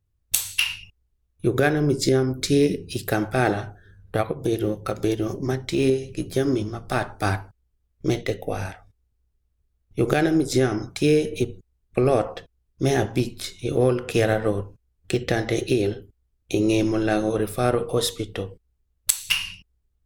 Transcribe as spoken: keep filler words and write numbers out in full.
Uganda museum tye i Kampala dok obedo kabedo ma tye ki jami mapatpat me tekwaro. Uganda museum tye i plot me abic i Old Kira Road ki Tante Hill i nge Mulago Referral Hospital.